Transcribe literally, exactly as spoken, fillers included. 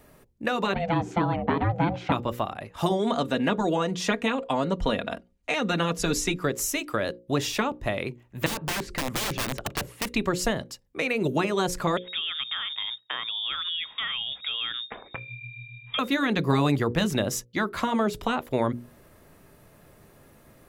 Nobody is selling better than Shopify, home of the number one checkout on the planet. And the not-so-secret secret, with Shop Pay, that boosts conversions up to fifty percent, meaning way less cards. If you're into growing your business, your commerce platform